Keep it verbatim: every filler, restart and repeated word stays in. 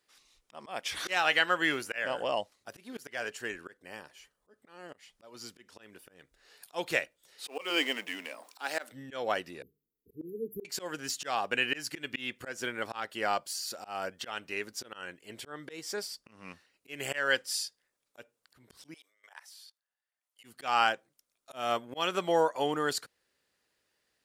Not much. Yeah, like I remember he was there. Not well. I think he was the guy that traded Rick Nash. Rick Nash. That was his big claim to fame. Okay. So what are they going to do now? I have no idea. Whoever takes over this job, and it is going to be president of Hockey Ops, uh, John Davidson, on an interim basis, mm-hmm. inherits a complete mess. You've got uh, one of the more onerous